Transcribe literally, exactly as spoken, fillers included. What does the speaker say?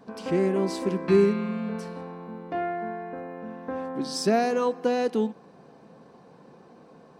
hetgeen ons verbindt. We zijn altijd on...